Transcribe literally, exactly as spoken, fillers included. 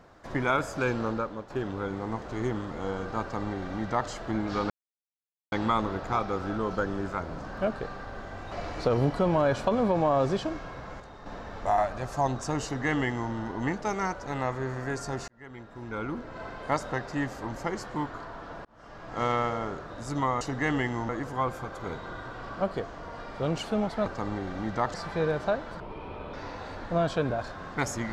Spiel auslehnen an dat Matem, weil dann noch daheim äh, dat dann nie Dach spielen oder eng manere Kader wie nur beim Event. Okay. So, wo können wir spannen, wo wir sichern? Bah, der fand Social Gaming um, um Internet und w w w punkt social gaming punkt l u, respektiv um Facebook. Äh, sind wir Social Gaming um überall vertreten. Okay. Dann filmen wir uns mit. Nie Dach. Danke für die Zeit. Und einen schönen Tag. Merci.